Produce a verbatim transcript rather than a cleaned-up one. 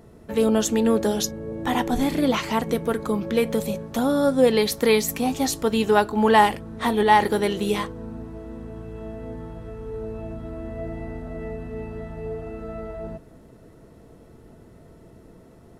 de unos minutos para poder relajarte por completo de todo el estrés que hayas podido acumular a lo largo del día.